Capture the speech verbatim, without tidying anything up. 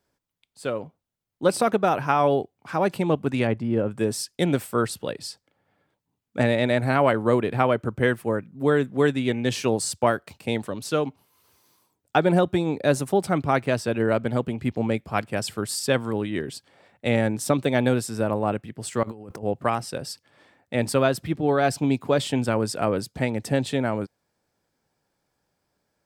So let's talk about how, how I came up with the idea of this in the first place, and, and, and how I wrote it, how I prepared for it, where, where the initial spark came from. So I've been helping, as a full-time podcast editor, I've been helping people make podcasts for several years. And something I noticed is that a lot of people struggle with the whole process. And so as people were asking me questions, I was I was paying attention. I was